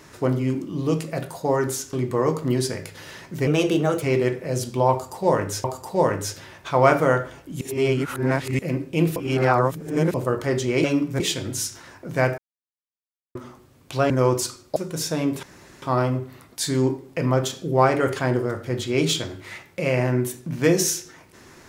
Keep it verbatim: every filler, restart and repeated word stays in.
When you look at chords in Baroque music, they may be notated as block chords. Block chords. However, they have an infinite of arpeggiations that play notes all at the same time to a much wider kind of arpeggiation. And this